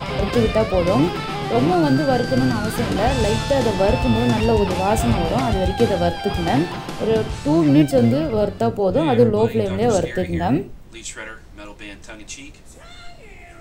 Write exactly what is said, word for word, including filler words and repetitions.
எடுத்து விட்டால் போதும். ரொம்ப வந்து வறுக்கணும்னு அவசியம் இல்லை. லைட்டாக அதை வறுக்கும்போது நல்ல ஒரு வாசனை வரும். அது வரைக்கும் இதை வறுத்துக்குங்க. ஒரு டூ மினிட்ஸ் வந்து வறுத்தா போதும். அது லோ ஃப்ளேம்லேயே வறுத்துக்குங்க.